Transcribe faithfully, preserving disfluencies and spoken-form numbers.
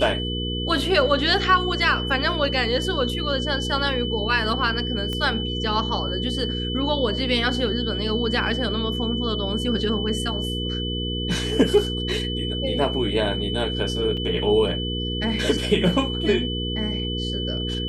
对，我去，我觉得它物价，反正我感觉是我去过的，像相当于国外的话，那可能算比较好的。就是如果我这边要是有日本那个物价，而且有那么丰富的东西，我觉得我会笑死。你那你那不一样，你那可是北欧哎，哎，北欧。哎，是的。